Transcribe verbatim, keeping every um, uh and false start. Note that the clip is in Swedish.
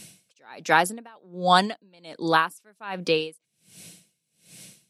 dry. Dries in about one minute, lasts for five days.